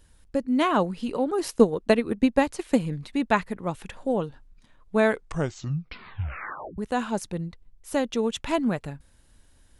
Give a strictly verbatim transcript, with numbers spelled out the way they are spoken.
But now he almost thought that it would be better for him to be back at Rufford Hall, where at present, with her husband, Sir George Penwether.